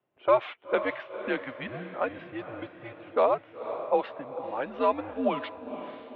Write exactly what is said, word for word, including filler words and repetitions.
Schafft erwächst der Gewinn eines jeden Mitgliedstaats aus dem gemeinsamen Wohlstand.